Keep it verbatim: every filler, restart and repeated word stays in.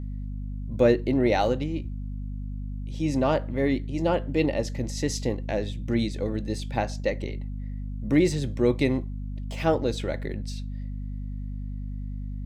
but in reality, he's not very he's not been as consistent as Brees over this past decade. Brees has broken countless records.